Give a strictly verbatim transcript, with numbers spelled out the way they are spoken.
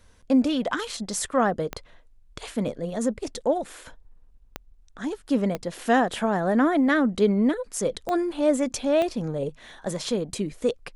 Indeed, I should describe it definitely as a bit off. I have given it a fair trial, and I now denounce it unhesitatingly as a shade too thick.